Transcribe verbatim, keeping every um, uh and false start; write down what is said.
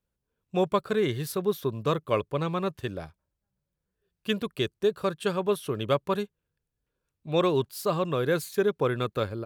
ମୋ ପାଖରେ ଏହିସବୁ ସୁନ୍ଦର କଳ୍ପନାମାନ ଥିଲା, କିନ୍ତୁ କେତେ ଖର୍ଚ୍ଚ ହେବ ଶୁଣିବା ପରେ ମୋର ଉତ୍ସାହ ନୈରାଶ୍ୟରେ ପରିଣତ ହେଲା।